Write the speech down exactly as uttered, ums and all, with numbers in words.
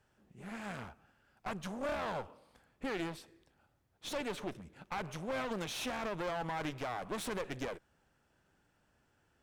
Yeah. I dwell. Here it is. Say this with me. I dwell in the shadow of the Almighty God. Let's say that together.